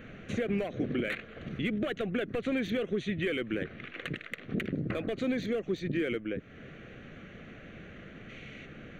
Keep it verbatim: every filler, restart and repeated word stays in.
Все нахуй, блядь. Ебать, там, блядь, пацаны сверху сидели, блядь. Там пацаны сверху сидели, блядь.